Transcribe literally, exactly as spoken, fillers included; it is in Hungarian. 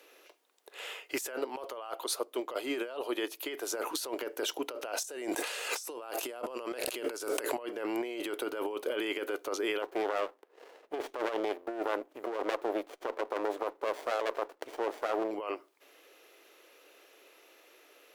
Hiszen ma találkozhattunk a hírrel, hogy egy kétezer-huszonkettes kutatás szerint Szlovákiában a megkérdezettek majdnem négyötöde volt elégedett az életével. És tavaly még bőven Igor Matovics csapata mozgatta a szálakat kis országunkban.